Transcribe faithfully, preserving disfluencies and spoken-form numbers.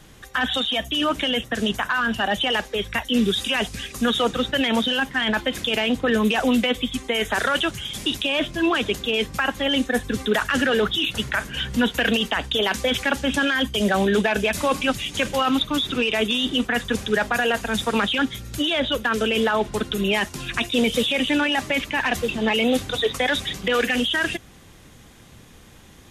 asociativo que les permita avanzar hacia la pesca industrial. Nosotros tenemos en la cadena pesquera en Colombia un déficit de desarrollo y que este muelle, que es parte de la infraestructura agrologística, nos permita que la pesca artesanal tenga un lugar de acopio, que podamos construir allí infraestructura para la transformación y eso dándole la oportunidad a quienes ejercen hoy la pesca artesanal en nuestros esteros de organizarse.